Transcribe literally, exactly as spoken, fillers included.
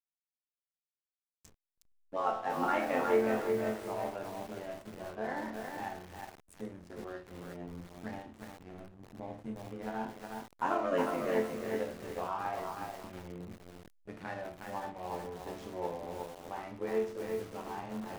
But at my family, family has all been all together, and students are working in print and multimedia. I don't really think there's a divide between the kind of formal visual language or design that